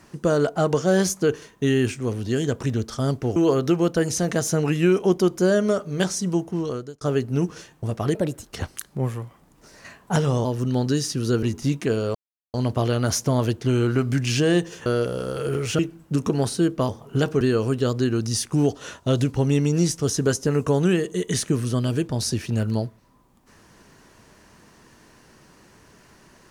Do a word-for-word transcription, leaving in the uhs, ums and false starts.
à Brest et je dois vous dire, il a pris le train pour de Bretagne cinq à Saint-Brieuc au Totem. Merci beaucoup d'être avec nous. On va parler politique. Bonjour. Alors, vous demandez si vous avez politique. Euh, on en parlait un instant avec le, le budget. Euh, j'ai de commencer par l'appeler. Regardez le discours euh, du Premier ministre Sébastien Lecornu. Et, et, est-ce que vous en avez pensé finalement ?